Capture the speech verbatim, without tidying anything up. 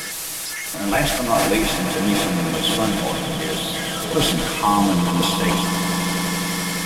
And last but not least, and to me some of the most fun part of it is, what are some common mistakes